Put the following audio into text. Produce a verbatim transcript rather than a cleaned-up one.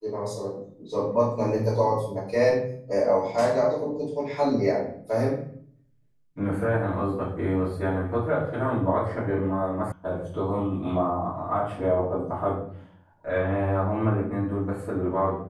كده مثلا ظبطنا ان انت تقعد في مكان آه، او حاجه، اعتقد ممكن تكون حل يعني، فاهم؟ انا فاهم قصدك ايه، بس يعني الفترة الأخيرة ما بقعدش غير ما مثلا عرفتهم، ما عادش لي علاقات بحد. آه هما الاتنين دول بس اللي بقعد